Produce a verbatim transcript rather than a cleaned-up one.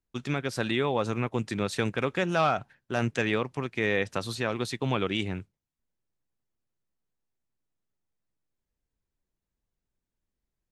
última que salió o va a ser una continuación. Creo que es la, la anterior porque está asociado a algo así como el origen.